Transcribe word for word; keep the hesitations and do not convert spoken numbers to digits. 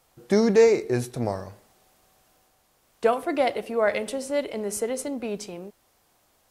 Due date is tomorrow. Don't forget, if you are interested in the Citizen B team,